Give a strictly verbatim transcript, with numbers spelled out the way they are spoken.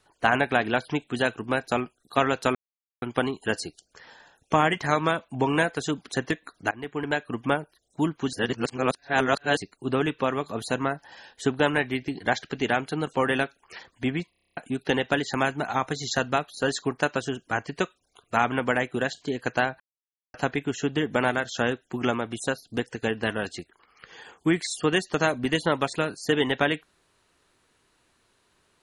धानका लागि लक्ष्मी पूजाको रूपमा चल कर्ल चलन पनि रहेछ। पहाडी ठाउँमा बङ्ना तसु क्षत्रिक धान्य पूर्णिमाको रूपमा कुल पूजा उधौली पर्वको अवसरमा शुभकामना दिँदै राष्ट्रपति रामचन्द्र पौडेल विविध युक्त नेपाली समाजमा आपसी सद्भाव सहिष्णुता तसु भातृत्व भावना बढाएको राष्ट्रिय एकता थपिको सुदृढ बनाएर सहयोग पुग्लामा विश्वास व्यक्त गरिँदा रहेछ। उही स्वदेश तथा विदेशमा बस्न सेवे नेपाली